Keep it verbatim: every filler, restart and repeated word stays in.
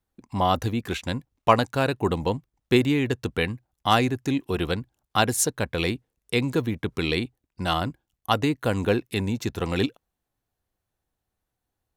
മാധവി കൃഷ്ണൻ, പണക്കാര കുടുംബം, പെരിയ ഇടത്ത് പെൺ, ആയിരത്തിൽ ഒരുവൻ, അരസ കട്ടളൈ, എങ്ക വീട്ട് പിള്ളൈ, നാൻ, അതേ കണ്കൾ എന്നീ ചിത്രങ്ങളിൽ